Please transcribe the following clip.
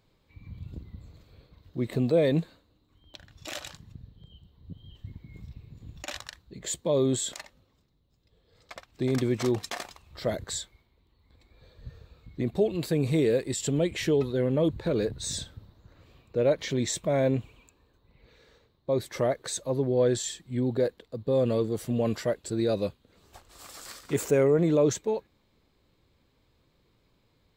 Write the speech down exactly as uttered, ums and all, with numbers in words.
We can then expose the individual tracks. The important thing here is to make sure that there are no pellets that actually span both tracks, otherwise you will get a burn over from one track to the other. If there are any low spot,